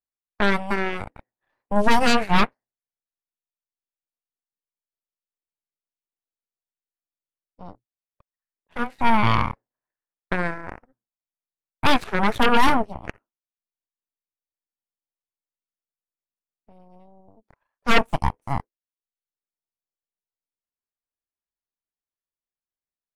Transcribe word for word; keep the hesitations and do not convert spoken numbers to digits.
啊，那你先开始。嗯，它是嗯日常的生活用品嘛。嗯，它有几个字？